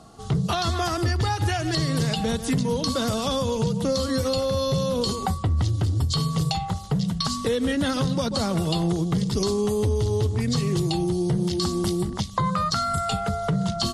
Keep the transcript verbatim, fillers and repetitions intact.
ọmọ mi gbọ́ tèmi lẹ́bẹ̀ẹ́ tí mò ń bẹ̀ ọ́ torí o. èmi náà ń gbọ́ táwọn òbí tó bí mi o.